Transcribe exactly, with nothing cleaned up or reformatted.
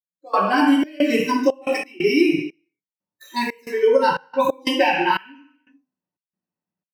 ก่อนหน้านี้ไม่ได้เห็นทำตัวปกติดีใครจะไปรู้ล่ะว่าเขาคิดแบบนั้น